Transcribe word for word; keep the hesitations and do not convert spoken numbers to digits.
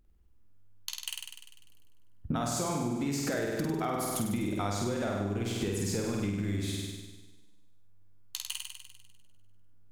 Na sun go dey sky throughout today as weather go reach thirty-seven degrees.